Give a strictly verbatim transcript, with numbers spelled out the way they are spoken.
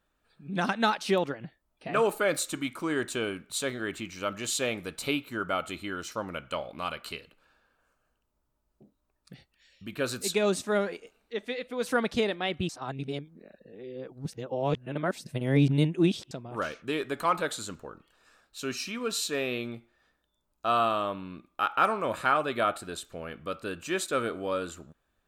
Not not children. Okay. No offense, to be clear to second grade teachers, I'm just saying the take you're about to hear is from an adult, not a kid. Because it's... It goes from... If it, if it was from a kid, it might be... Right. The, the context is important. So she was saying... Um, I, I don't know how they got to this point, but the gist of it was